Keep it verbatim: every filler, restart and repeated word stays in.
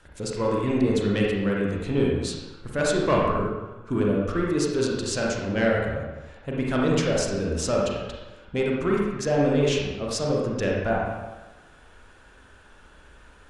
Just while the Indians were making ready the canoes, Professor Bumper, who in a previous visit to Central America had become interested in the subject, made a brief examination of some of the dead bat.